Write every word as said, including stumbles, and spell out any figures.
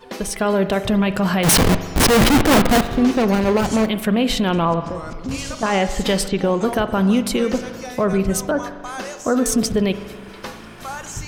the scholar Doctor Michael Heiser. So if you've got questions or want a lot more information on all of this, I suggest you go look up on YouTube, or read his book, or listen to the Naked